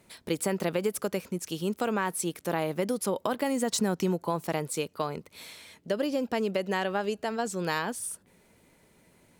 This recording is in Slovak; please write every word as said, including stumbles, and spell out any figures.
pri Centre vedecko-technických informácií, ktorá je vedúcou organizačného tímu konferencie C O I N T. Dobrý deň, pani Bednárová, vítam vás u nás.